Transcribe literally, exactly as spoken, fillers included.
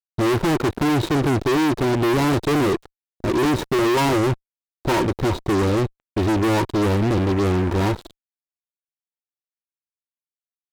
And if I could find something to eat, I'd be right in it, at least for a while, thought the castaway, as he walked along on the rolling grass.